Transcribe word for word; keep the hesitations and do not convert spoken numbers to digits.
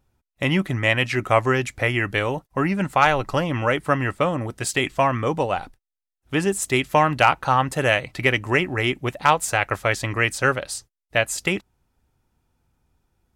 And you can manage your coverage, pay your bill, or even file a claim right from your phone with the State Farm mobile app. Visit state farm dot com today to get a great rate without sacrificing great service. That's State